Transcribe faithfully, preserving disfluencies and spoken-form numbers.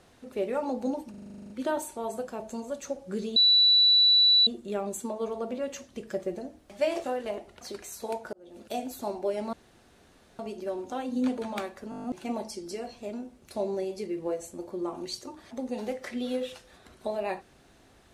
veriyor ama bunu biraz fazla kattığınızda çok gri yansımalar olabiliyor. Çok dikkat edin. Ve şöyle Soul Color'ın en son boyama videomda yine bu markanın hem açıcı hem tonlayıcı bir boyasını kullanmıştım. Bugün de Clear olarak